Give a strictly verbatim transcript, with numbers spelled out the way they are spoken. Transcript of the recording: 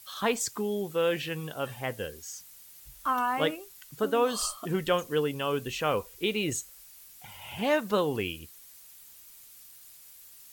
high school version of Heathers. I like for those who don't really know the show, it is heavily